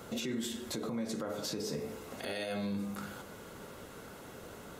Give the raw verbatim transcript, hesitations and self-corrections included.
You choose to come here to Bradford City? Um,